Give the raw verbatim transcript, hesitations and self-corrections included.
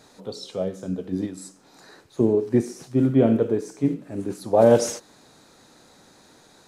doctor's choice and the disease. So this will be under the skin, and these wires